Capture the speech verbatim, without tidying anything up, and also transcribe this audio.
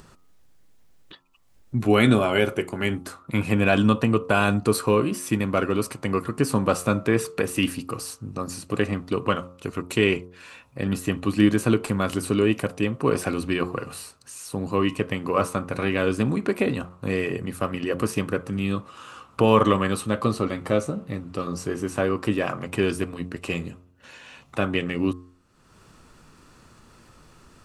Bueno, a ver, te comento. En general no tengo tantos hobbies, sin embargo los que tengo creo que son bastante específicos. Entonces, por ejemplo, bueno, yo creo que en mis tiempos libres a lo que más le suelo dedicar tiempo es a los videojuegos. Es un hobby que tengo bastante arraigado desde muy pequeño. Eh, mi familia pues siempre ha tenido por lo menos una consola en casa, entonces es algo que ya me quedó desde muy pequeño. También me gusta